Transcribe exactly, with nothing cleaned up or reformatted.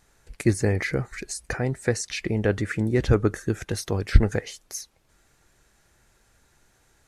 Gesellschaft ist kein feststehender definierter Begriff des deutschen Rechts.